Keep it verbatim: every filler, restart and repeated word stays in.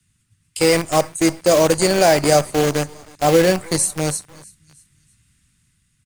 came up with the original idea for the Aberdeen Christmas.